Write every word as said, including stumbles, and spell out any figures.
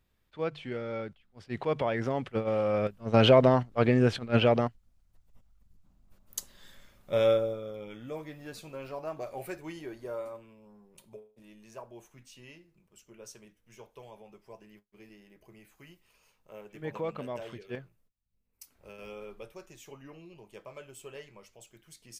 Toi, tu, euh, tu conseilles quoi, par exemple, euh, dans un jardin, l'organisation d'un jardin? Euh, l'organisation d'un jardin, bah, en fait, oui, il y a hum, bon, les, les arbres fruitiers, parce que là, ça met plusieurs temps avant de pouvoir délivrer les, les premiers fruits, euh, Tu mets quoi dépendamment de la comme arbre taille. euh, fruitier? Euh, bah, toi, tu es sur Lyon, donc il y a pas mal de soleil. Moi, je pense que tout ce qui est